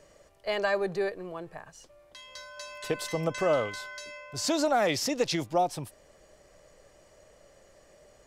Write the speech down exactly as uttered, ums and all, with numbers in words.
And I would do it in one pass. Tips from the pros. Susan, I see that you've brought some